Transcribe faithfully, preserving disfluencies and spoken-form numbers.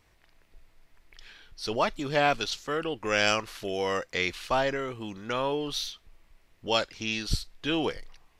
So what you have is fertile ground for a fighter who knows what he's doing.